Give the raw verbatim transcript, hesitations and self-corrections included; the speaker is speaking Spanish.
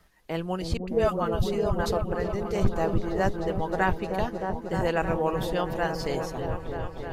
El municipio ha conocido una sorprendente estabilidad demográfica desde la Revolución Francesa.